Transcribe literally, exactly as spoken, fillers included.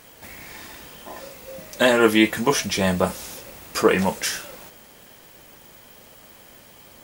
air of your combustion chamber, pretty much.